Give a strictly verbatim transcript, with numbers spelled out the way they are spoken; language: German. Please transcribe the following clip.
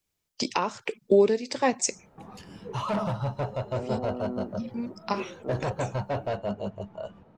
Die acht oder die dreizehn. sieben, acht.